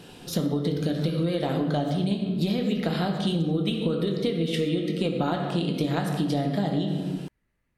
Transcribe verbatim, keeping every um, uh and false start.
संबोधित करते हुए राहुल गांधी ने यह भी कहा कि मोदी को द्वितीय विश्व युद्ध के बाद के इतिहास की जानकारी